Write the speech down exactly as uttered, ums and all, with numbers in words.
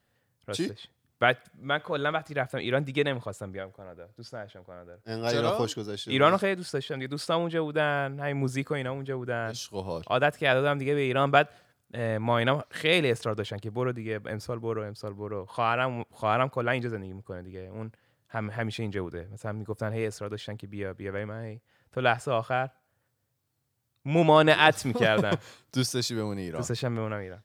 راستش. بعد من کلا وقتی رفتم ایران دیگه نمیخواستم بیام کانادا. دوست نداشتم کانادا. انقدر خوش گذشته. ایرانو خیلی دوست داشتم. دیگه دوستام اونجا بودن، همین موزیک و اینا اونجا بودن. عشق و حال. عادت کردم دیگه به ایران. بعد ما اینا خیلی اصرار داشتن که برو دیگه، امسال برو، امسال برو. خواهرم خواهرم کلا اینجا زندگی میکنه دیگه. اون هم همیشه اینجا بوده. مثلا میگفتن هی اصرار داشتن که بیا بیا، ولی من هی تا لحظه آخر ممانعت میکردم. دوست داشتی بمونی ایران؟ دوست داشتم بمونم ایران.